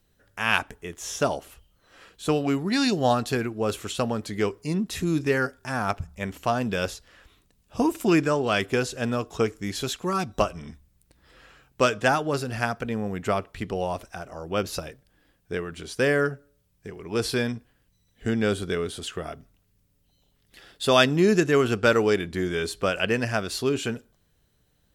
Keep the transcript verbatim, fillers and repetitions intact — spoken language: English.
app itself. So what we really wanted was for someone to go into their app and find us. Hopefully they'll like us and they'll click the subscribe button. But that wasn't happening when we dropped people off at our website. They were just there. They would listen. Who knows if they would subscribe? So I knew that there was a better way to do this, but I didn't have a solution